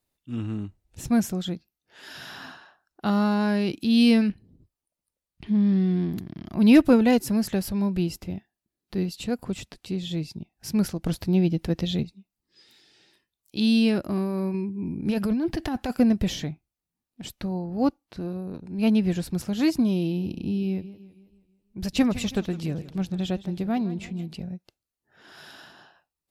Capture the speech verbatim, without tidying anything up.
Угу. Смысл жить. А, и м- у нее появляется мысль о самоубийстве. То есть человек хочет уйти из жизни. Смысла просто не видит в этой жизни. И э, я говорю, ну ты так, так и напиши, что вот э, я не вижу смысла жизни, и, и зачем вообще что-то делать? Можно лежать на диване и ничего не делать.